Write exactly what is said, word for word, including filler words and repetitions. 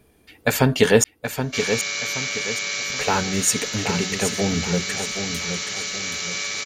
Er fand die Reste, er fand die Reste, er fand die Reste planmäßig angelegter Wohnblöcke.